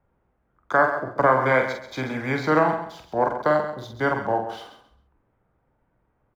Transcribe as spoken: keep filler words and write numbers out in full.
Как управлять телевизором спорта sberbox?